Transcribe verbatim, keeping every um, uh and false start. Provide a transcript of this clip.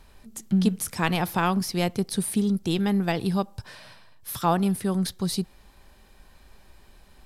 Mhm. Gibt es keine Erfahrungswerte zu vielen Themen, weil ich habe Frauen in Führungspositionen